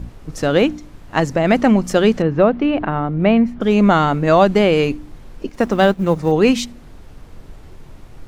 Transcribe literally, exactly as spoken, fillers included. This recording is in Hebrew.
מוצרית. אז באמת המוצרית הזאת, המיינסטרים המאוד, היא קצת אומרת נובוריש,